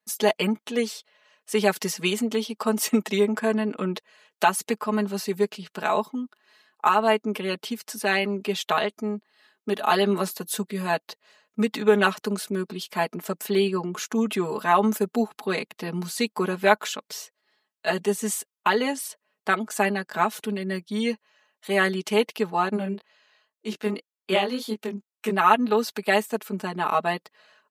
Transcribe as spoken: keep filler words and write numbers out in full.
Künstler endlich sich auf das Wesentliche konzentrieren können und das bekommen, was sie wirklich brauchen. Arbeiten, kreativ zu sein, gestalten mit allem, was dazugehört. Mit Übernachtungsmöglichkeiten, Verpflegung, Studio, Raum für Buchprojekte, Musik oder Workshops. Das ist alles dank seiner Kraft und Energie Realität geworden. Und ich bin ehrlich, ich bin gnadenlos begeistert von seiner Arbeit